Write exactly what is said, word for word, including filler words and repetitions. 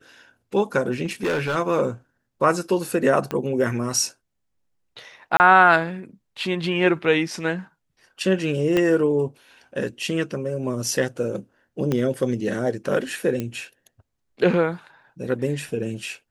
Pô, cara, a gente viajava quase todo feriado pra algum lugar massa. Ah, tinha dinheiro pra isso, né? Tinha dinheiro, eh, tinha também uma certa união familiar e tal, era diferente. Aham. Era bem diferente.